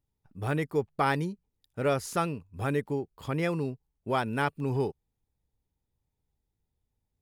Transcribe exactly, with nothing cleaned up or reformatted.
भनेको पानी र सङ भनेको खन्याउनु वा नाप्नु हो।